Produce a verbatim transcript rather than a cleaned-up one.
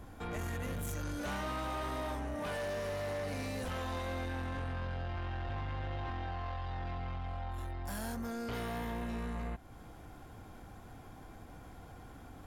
And it's a long way home. I'm alone.